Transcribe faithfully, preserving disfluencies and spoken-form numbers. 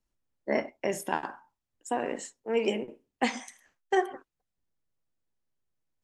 Eh, está, ¿sabes? Muy bien.